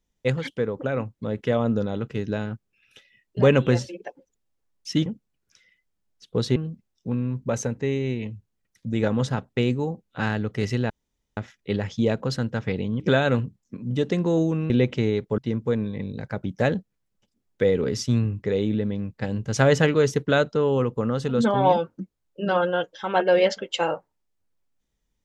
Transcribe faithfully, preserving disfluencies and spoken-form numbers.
lejos, pero claro, no hay que abandonar lo que es la... La Bueno, pues tierrita. sí, es posible un bastante, digamos, apego a lo que es el, a- el ajiaco santafereño. Claro, yo tengo un chile que por tiempo en, en la capital, pero es increíble, me encanta. ¿Sabes algo de este plato? ¿O lo conoces? ¿Lo has comido? No, no, no, jamás lo había escuchado.